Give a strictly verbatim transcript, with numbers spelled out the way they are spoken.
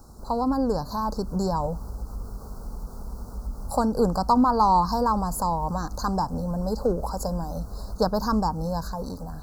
เพราะว่ามันเหลือแค่อาทิตย์เดียวคนอื่นก็ต้องมารอให้เรามาซ้อมอะทำแบบนี้มันไม่ถูกเข้าใจไหมอย่าไปทำแบบนี้กับใครอีกนะ